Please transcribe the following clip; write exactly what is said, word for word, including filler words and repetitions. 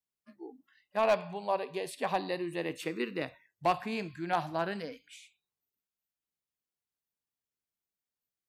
Ya Rabbi bunları eski halleri üzere çevir de bakayım günahları neymiş.